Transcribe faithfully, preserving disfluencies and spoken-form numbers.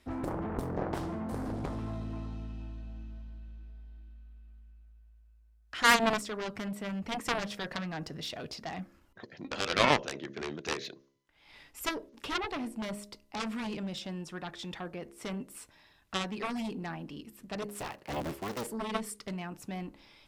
Hi, Minister Wilkinson. Thanks so much for coming on to the show today. Not at all. Thank you for the invitation. So Canada has missed every emissions reduction target since uh, the early nineties that it set. And before this latest announcement,